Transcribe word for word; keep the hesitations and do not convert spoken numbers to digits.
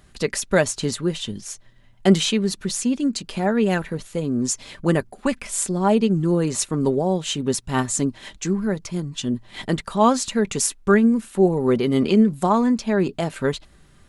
had expressed his wishes, and she was proceeding to carry out her things when a quick sliding noise from the wall she was passing drew her attention and caused her to spring forward in an involuntary effort